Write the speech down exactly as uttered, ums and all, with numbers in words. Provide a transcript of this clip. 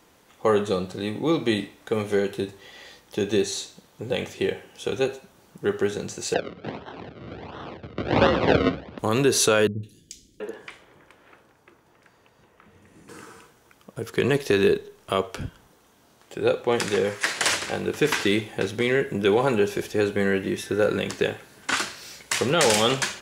horizontally will be converted to this length here. So that represents the seven. On this side, I've connected it up to that point there, and the fifty has been, the one hundred fifty has been reduced to that length there. From now on,